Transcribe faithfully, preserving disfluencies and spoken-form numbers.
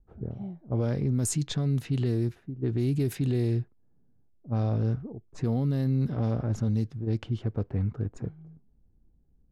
Ja. Okay. Aber man sieht schon viele, viele Wege, viele äh, Optionen, äh, also nicht wirklich ein Patentrezept.